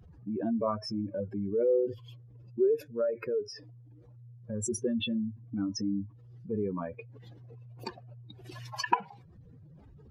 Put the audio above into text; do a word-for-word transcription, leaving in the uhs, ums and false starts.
the unboxing of the Rode with Ride-Coat uh, suspension mounting video mic.